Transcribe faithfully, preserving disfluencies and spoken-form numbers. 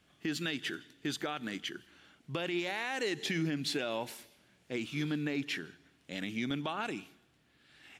his nature, his God nature. But he added to himself a human nature and a human body.